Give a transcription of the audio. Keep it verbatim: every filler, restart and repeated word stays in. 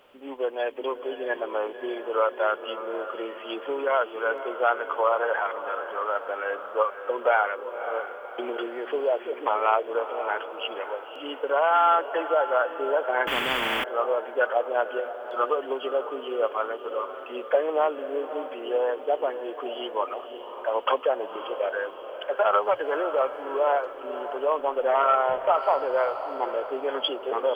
လူပဲနဲ့သူတို့ပြည်နေတဲ့နာမည်ပြီးတော့တာဒီမိုကရေစီဆိုရဆိုတဲ့ကိစ္စနဲ့ခေါ်ရတဲ့ဟာမျိုးကျွန်တော်ကလည်းသုံးသပ်ရတယ်ပေါ့ဒီမိုကရေစီဆိုရဖြစ်မှလားဆိုတဲ့ပုံစံတစ်ခုရှိတယ်ပေါ့ဒီတရားကိစ္စကဒီကခံရတဲ့ကျွန်တော်တို့အဓိကထားပြပြကျွန်တော်တို့လိုချင်တဲ့ခွင့်ရရပါလဲဆိုတော့ဒီတိုင်းသားလူမျိုးစုတွေရဲ့ရပ်ပိုင်ခွင့်ရပေါ့နော်ဒါကိုထောက်ပြနေဖြစ်ပါတယ်အဲ့ဒါတော့တကယ်လို့ကသူကဒီကြောင့်သံဃာစဆောက်တဲ့နာမည်သိကြလို့ရှိရင်ကျွန်တော်